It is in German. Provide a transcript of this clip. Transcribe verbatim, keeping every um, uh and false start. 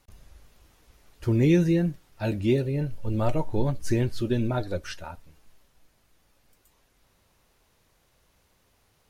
Tunesien, Algerien und Marokko zählen zu den Maghreb-Staaten.